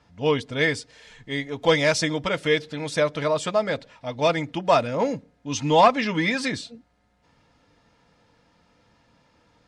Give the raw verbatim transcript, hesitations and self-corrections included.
dois, três, e conhecem o prefeito, tem um certo relacionamento. Agora, em Tubarão, os nove juízes...